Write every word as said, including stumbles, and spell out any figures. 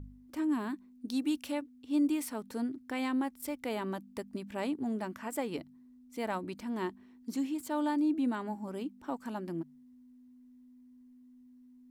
बिथाङा गिबि खेब हिन्दी सावथुन कयामत से कयामत तकनिफ्राय मुंदांखा जायो, जेराव बिथाङा जूही चावलानि बिमा महरै फाव खालामदोंमोन।